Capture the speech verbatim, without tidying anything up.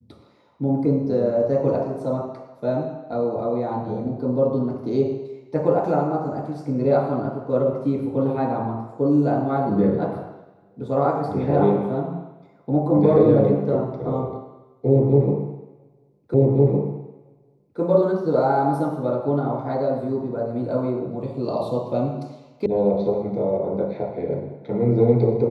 ممكن ت- تاكل اكلة سمك، فاهم؟ او او يعني ممكن برضو انك ت ايه تاكل اكل. عامة اكل اسكندرية احلى من اكل القاهرة بكتير في كل حاجة، عامة في كل انواع دي الاكل. بصراحة اكل دي اسكندرية احلى، حقيقة. فاهم؟ وممكن دي برضو حقيقة انك أنا انت كنت. اه قول قول قول قول قول. ممكن برضو ان انت تبقى مثلا في بلكونة او حاجة، الفيو بيبقى جميل قوي ومريح للاعصاب، فاهم؟ لا لا، بصراحة أنت عندك حق، يعني كمان زي ما أنت قلت